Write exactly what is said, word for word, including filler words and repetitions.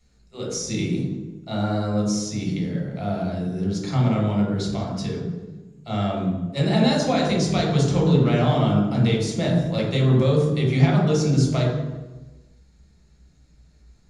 Let's see. Uh, let's see here. Uh, there's a comment I wanted to respond to. Um, and, and that's why I think Spike was totally right on, on on Dave Smith. Like, they were both, if you haven't listened to Spike